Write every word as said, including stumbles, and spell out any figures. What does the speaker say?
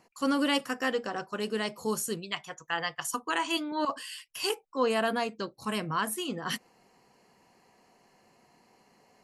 このぐらいかかるからこれぐらい工数見なきゃとか、なんかそこら辺を結構やらないとこれまずいな